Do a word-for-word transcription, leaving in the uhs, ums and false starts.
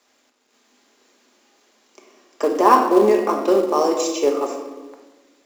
когда умер антон павлович чехов?